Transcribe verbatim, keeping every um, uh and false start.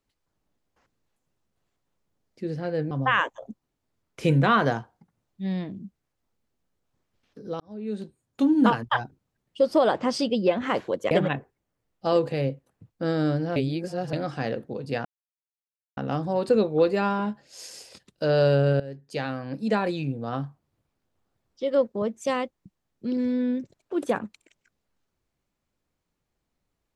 就是它的大的，挺大的，嗯，然后又是东南的。说错了，它是一个沿海国家。沿海 ，OK， 嗯，那一个是沿海的国家，然后这个国家，呃，讲意大利语吗？这个国家，嗯，不讲。